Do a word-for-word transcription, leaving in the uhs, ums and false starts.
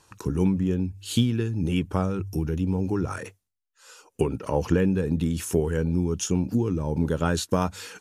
Kolumbien, Chile, Nepal oder die Mongolei. Und auch Länder, in die ich vorher nur zum Urlauben gereist war,